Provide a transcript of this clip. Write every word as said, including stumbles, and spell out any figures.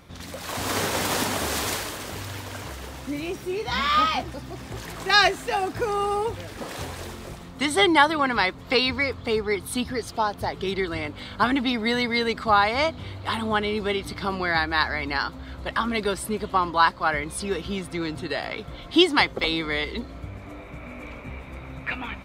Did you see that? That was so cool. This is another one of my favorite, favorite secret spots at Gatorland. I'm gonna be really, really quiet. I don't want anybody to come where I'm at right now. But I'm gonna go sneak up on Blackwater and see what he's doing today. He's my favorite. Come on.